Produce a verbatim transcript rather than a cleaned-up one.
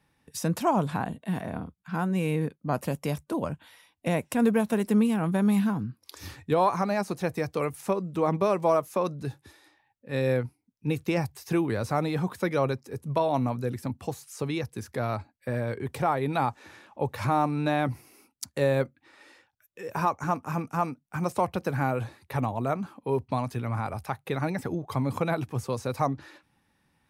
central här. Han är ju bara trettioett år. Kan du berätta lite mer om vem är han? Ja, han är alltså trettioett år född och han bör vara född eh, nittioett tror jag. Så han är i högsta grad ett, ett barn av det liksom postsovjetiska eh, Ukraina. Och han, eh, han, han, han, han, han har startat den här kanalen och uppmanat till de här attackerna. Han är ganska okonventionell på så sätt. Han